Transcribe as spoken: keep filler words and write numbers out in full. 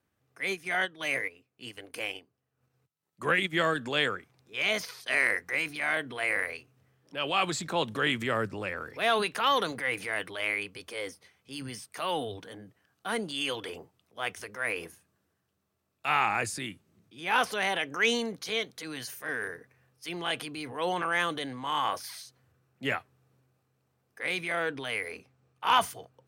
Graveyard Larry even came. Graveyard Larry? Yes, sir, Graveyard Larry. Now, why was he called Graveyard Larry? Well, we called him Graveyard Larry because he was cold and unyielding, like the grave. Ah, I see. He also had a green tint to his fur. Seemed like he'd be rolling around in moss. Yeah. Graveyard Larry. Awful,